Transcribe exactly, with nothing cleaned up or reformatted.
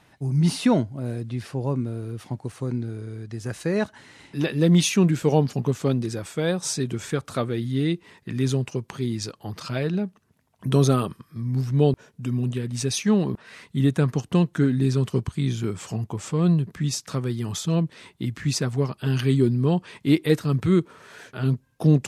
aux missions euh, du Forum euh, francophone euh, des affaires. La, la mission du Forum francophone des affaires, c'est de faire travailler les entreprises entre elles. Dans un mouvement de mondialisation, il est important que les entreprises francophones puissent travailler ensemble et puissent avoir un rayonnement et être un peu un contre